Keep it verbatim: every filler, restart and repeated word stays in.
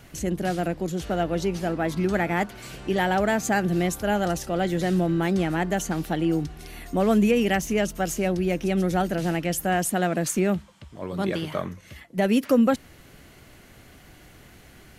Centre de Recursos Pedagògics del Baix Llobregat, i la Laura Sanz, mestra de l'Escola Josep Montmany i Amat de Sant Feliu. Molt bon dia i gràcies per ser avui aquí amb nosaltres en aquesta celebració. Molt bon, bon dia, dia a tothom. David, com va...